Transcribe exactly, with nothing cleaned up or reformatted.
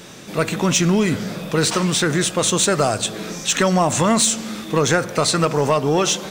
para que continue prestando serviço para a sociedade. Acho que é um avanço, o projeto que está sendo aprovado hoje,